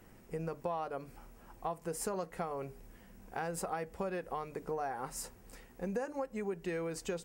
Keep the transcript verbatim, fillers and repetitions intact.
in the bottom of the silicone as I put it on the glass. And then what you would do is just